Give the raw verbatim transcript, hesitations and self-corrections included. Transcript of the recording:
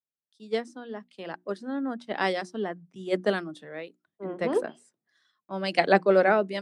Aquí ya son las que las ocho de la noche, allá son las diez de la noche, right? En Ujú. Texas. Oh my God, la Colorado es bien